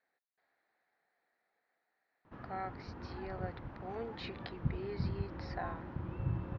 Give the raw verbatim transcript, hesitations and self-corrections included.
как сделать пончики без яйца